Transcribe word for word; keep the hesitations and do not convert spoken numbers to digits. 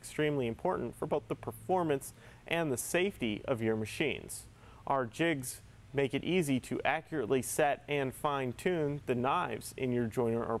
extremely important for both the performance and the safety of your machines. Our jigs make it easy to accurately set and fine-tune the knives in your joiner or